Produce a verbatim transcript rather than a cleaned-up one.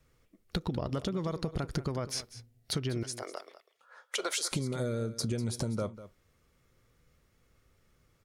To Kuba, dlaczego warto praktykować codzienny stand-up? Przede wszystkim e, codzienny stand-up